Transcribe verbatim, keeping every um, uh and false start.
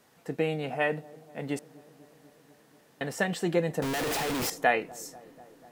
to be in your head and just and essentially get into meditative states.